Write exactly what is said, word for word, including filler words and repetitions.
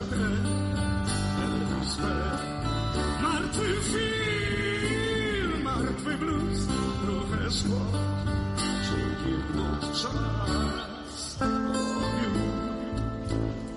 Martwy film, martwy blues, trochę szło, czyli w noc czas.